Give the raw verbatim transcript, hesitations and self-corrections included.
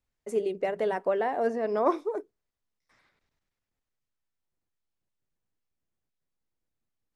y limpiarte la cola, o sea, no.